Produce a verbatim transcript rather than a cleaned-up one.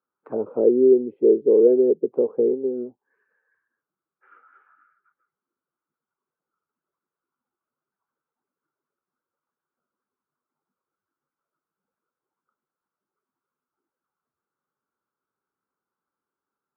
החיים שזורמת בתוכנו,